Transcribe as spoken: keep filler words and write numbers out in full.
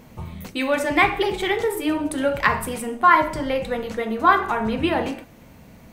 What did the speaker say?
Viewers on Netflix shouldn't assume to look at season five till late twenty twenty-one or maybe early